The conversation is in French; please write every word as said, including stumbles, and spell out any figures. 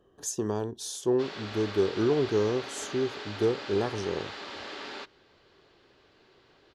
maximales sont de de longueur sur de largeur.